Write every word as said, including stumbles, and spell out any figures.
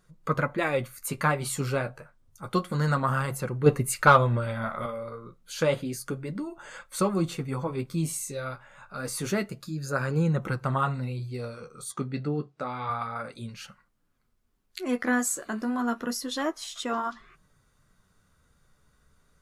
потрапляють в цікаві сюжети. А тут вони намагаються робити цікавими е, Шегі і Скубі-Ду, всовуючи в його в якийсь е, сюжет, який взагалі не притаманний Скубі-Ду та іншим. Якраз думала про сюжет, що